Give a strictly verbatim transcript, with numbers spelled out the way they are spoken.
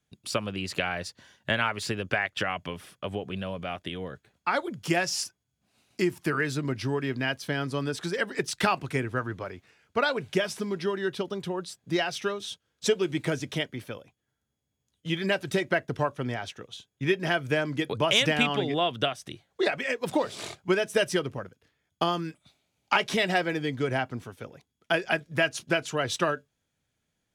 some of these guys, and obviously the backdrop of of what we know about the org. I would guess if there is a majority of Nats fans on this, because it's complicated for everybody, but I would guess the majority are tilting towards the Astros simply because it can't be Philly. You didn't have to take back the park from the Astros. You didn't have them get bust and down. And people get, love Dusty. Well, yeah, of course. But that's that's the other part of it. Um, I can't have anything good happen for Philly. I, I, that's that's where I start